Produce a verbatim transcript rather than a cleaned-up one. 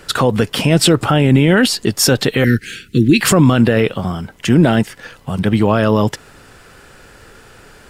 It's called The Cancer Pioneers. It's set to air a week from Monday on June ninth on W I L L.